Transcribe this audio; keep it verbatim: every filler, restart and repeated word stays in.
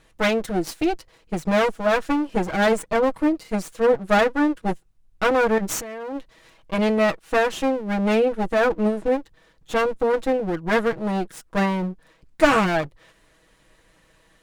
sprang to his feet, his mouth laughing, his eyes eloquent, his throat vibrant with unuttered sound, and in that fashion remained without movement, John Thornton would reverently exclaim, "God!"